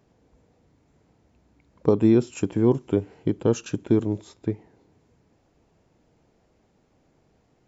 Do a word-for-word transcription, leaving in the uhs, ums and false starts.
подъезд четвертый этаж четырнадцатый